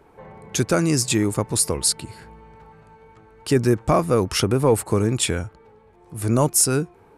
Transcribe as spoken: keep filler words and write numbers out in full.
Czytanie z Dziejów Apostolskich. Kiedy Paweł przebywał w Koryncie, w nocy